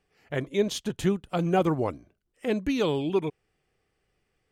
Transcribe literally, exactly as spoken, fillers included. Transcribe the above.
and institute another one, and be a little